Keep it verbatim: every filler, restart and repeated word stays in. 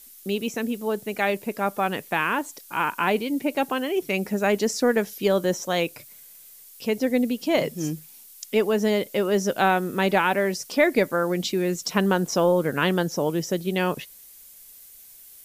maybe some people would think I would pick up on it fast. I, I didn't pick up on anything because I just sort of feel this like kids are going to be kids. Mm-hmm. It was a, it was um, my daughter's caregiver when she was ten months old or nine months old who said, you know,